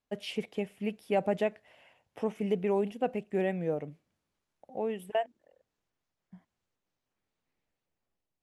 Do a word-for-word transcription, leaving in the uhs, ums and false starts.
çirkeflik yapacak profilde bir oyuncu da pek göremiyorum. O yüzden